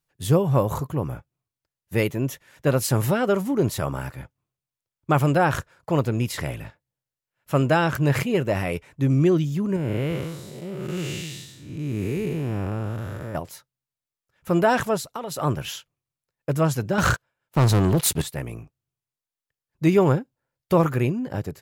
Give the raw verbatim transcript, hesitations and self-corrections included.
zo hoog geklommen, wetend dat het zijn vader woedend zou maken. Maar vandaag kon het hem niet schelen. Vandaag negeerde hij de miljoenen geld. Vandaag was alles anders. Het was de dag van zijn lotsbestemming. De jongen, Thorgrim uit het